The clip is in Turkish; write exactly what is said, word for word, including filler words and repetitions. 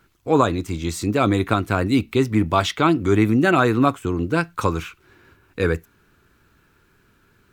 Olay neticesinde Amerikan tarihinde ilk kez bir başkan görevinden ayrılmak zorunda kalır. Evet.